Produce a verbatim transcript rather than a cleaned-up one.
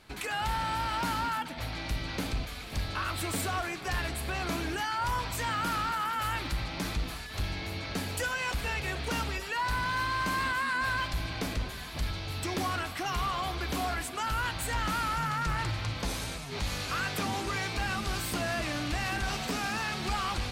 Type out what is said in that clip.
God, I'm so sorry that it's been a long time. Do you think it will be long? Don't wanna come before it's my time. I don't remember saying anything wrong.